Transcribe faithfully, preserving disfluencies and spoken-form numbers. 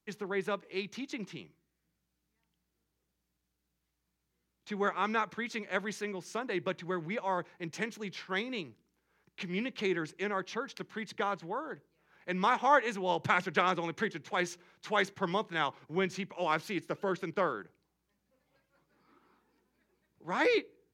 is to raise up a teaching team to where I'm not preaching every single Sunday, but to where we are intentionally training communicators in our church to preach God's word. And my heart is, well, Pastor John's only preaching twice, twice per month now. When's he? Oh, I see, it's the first and third. Right?